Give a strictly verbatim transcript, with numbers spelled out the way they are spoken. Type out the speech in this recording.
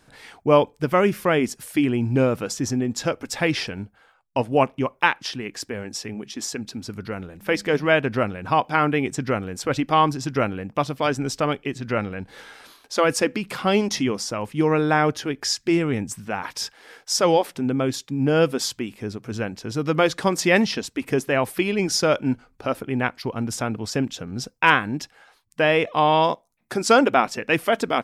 Well, the very phrase feeling nervous is an interpretation of what you're actually experiencing, which is symptoms of adrenaline. Face goes red, adrenaline. Heart pounding, it's adrenaline. Sweaty palms, it's adrenaline. Butterflies in the stomach, it's adrenaline. So I'd say be kind to yourself. You're allowed to experience that. So often the most nervous speakers or presenters are the most conscientious because they are feeling certain perfectly natural, understandable symptoms and they are concerned about it. They fret about